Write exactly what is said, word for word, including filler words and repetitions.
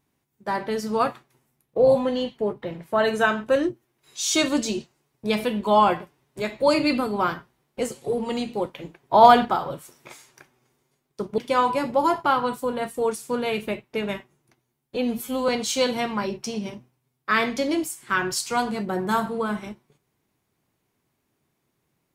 that is what? Omnipotent. For example, Shivji या फिर God या कोई भी भगवान is omnipotent, all powerful. तो क्या हो गया? बहुत पावरफुल है, फोर्सफुल है, इफेक्टिव है, इन्फ्लुएंशियल है, माइटी है. एंटोनिम्स, हैमस्ट्रंग है, बंधा हुआ है.